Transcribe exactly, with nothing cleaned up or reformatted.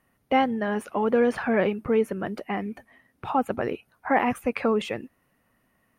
Danaus orders her imprisonment and, possibly, her execution.